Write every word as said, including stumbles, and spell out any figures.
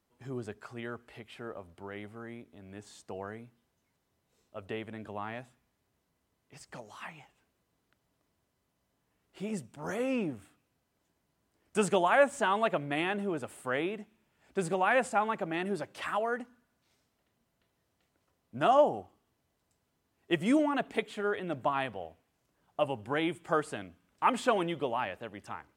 who is a clear picture of bravery in this story of David and Goliath? It's Goliath. He's brave. Does Goliath sound like a man who is afraid? Does Goliath sound like a man who's a coward? No. If you want a picture in the Bible of a brave person, I'm showing you Goliath every time.